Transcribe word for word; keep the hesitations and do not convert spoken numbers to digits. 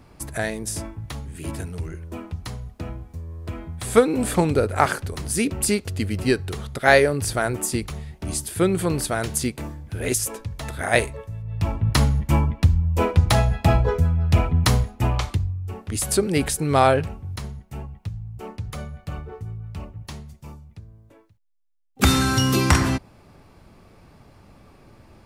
ist eins, wieder null. fünfhundertachtundsiebzig dividiert durch dreiundzwanzig ist fünfundzwanzig, Rest drei. Bis zum nächsten Mal.